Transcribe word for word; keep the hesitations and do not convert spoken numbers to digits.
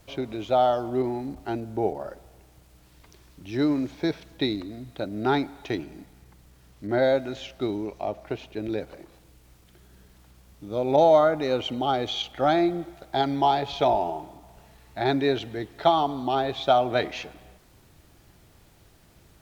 who desire room and board. June fifteenth to nineteenth, Meredith School of Christian Living. The Lord is my strength and my song, and is become my salvation.